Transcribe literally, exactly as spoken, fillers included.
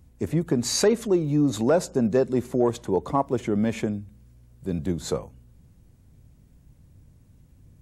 If you can safely use less than deadly force to accomplish your mission, then do so.